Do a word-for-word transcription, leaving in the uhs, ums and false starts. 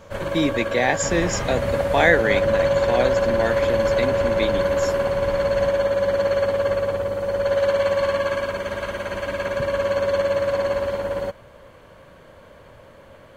Be the gases of the firing that caused the Martians inconvenience.